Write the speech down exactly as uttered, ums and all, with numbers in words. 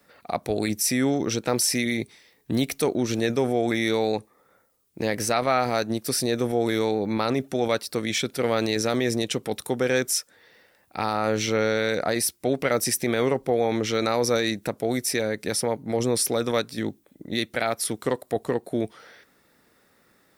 a políciu, že tam si nikto už nedovolil nejak zaváhať, nikto si nedovolil manipulovať to vyšetrovanie, zamiesť niečo pod koberec a že aj v spolupráci s tým Europolom, že naozaj tá polícia, ja som mal možnosť sledovať ju, jej prácu krok po kroku,